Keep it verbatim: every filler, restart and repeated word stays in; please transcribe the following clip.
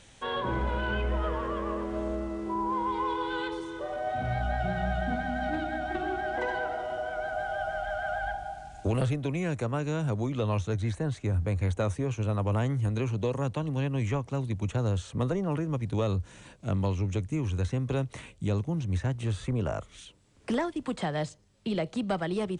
Una sintonia que amaga avui la nostra existència. Benja Estacio, Susana Bonany, Andreu Sotorra, Toni Moreno i jo, Claudi Puigades, mantenint el ritme habitual, amb els objectius de sempre i alguns missatges similars. Claudi Puigades i l'equip Babalí habitual.